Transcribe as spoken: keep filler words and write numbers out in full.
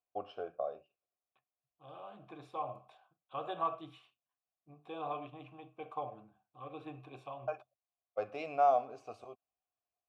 Rotstellteig. Ah, interessant. Ah, den hatte ich den habe ich nicht mitbekommen. Ah, das ist interessant. Bei den Namen ist das so